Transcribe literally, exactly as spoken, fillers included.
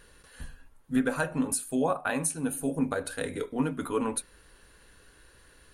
Wir behalten uns vor, einzelne Forenbeiträge ohne Begründung zu